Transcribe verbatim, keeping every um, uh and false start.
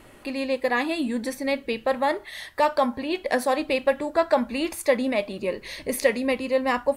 के लिए लेकर आए हैं यूजीसी पेपर वन का कंप्लीट सॉरी पेपर टू का कंप्लीट स्टडी मटेरियल। इस स्टडी मटेरियल में आपको